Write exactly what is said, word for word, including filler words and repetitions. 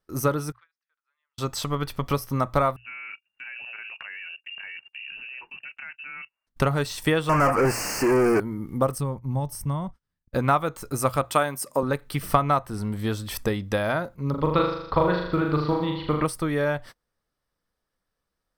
zaryzykuję, że trzeba być po prostu naprawdę trochę świeżo, nawet, bardzo mocno, nawet zahaczając o lekki fanatyzm, wierzyć w tę ideę, no bo to jest koleś, który dosłownie ci po prostu je